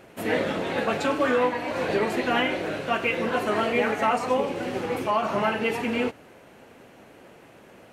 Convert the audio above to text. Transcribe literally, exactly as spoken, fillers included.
बच्चों को योग जरूर सिखाएं ताकि उनका सर्वांगीण विकास हो और हमारे देश की नींव